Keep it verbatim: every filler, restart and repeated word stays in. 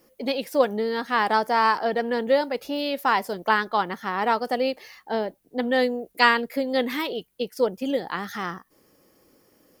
ในอีกส่วนหนึ่งอะค่ะ เราจะ เอ่อ ดำเนินเรื่องไปที่ฝ่ายส่วนกลางก่อนนะคะ เราก็จะรีบ เอ่อ ดำเนินการคืนเงินให้อีก อีกส่วนที่เหลืออะค่ะ